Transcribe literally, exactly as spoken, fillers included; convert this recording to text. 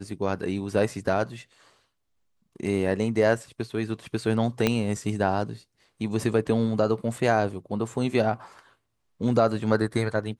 e guarda e usar esses dados. E, além dessas pessoas, outras pessoas não têm esses dados. E você vai ter um dado confiável. Quando eu for enviar um dado de uma determinada